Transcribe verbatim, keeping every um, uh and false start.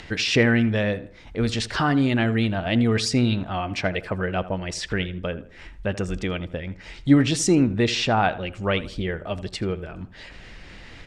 sharing that it was just Kanye and Irina, and you were seeing, oh, I'm trying to cover it up on my screen, but that doesn't do anything. You were just seeing this shot like right here of the two of them.